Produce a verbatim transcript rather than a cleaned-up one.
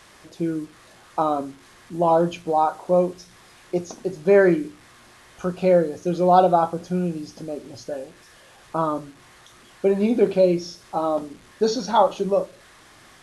to um, large block quotes, it's it's very precarious. There's a lot of opportunities to make mistakes. Um, but in either case, um, this is how it should look.